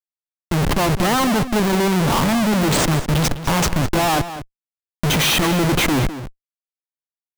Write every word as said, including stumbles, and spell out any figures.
and fall down before the Lord and humble yourself and just ask God, would you show me the truth?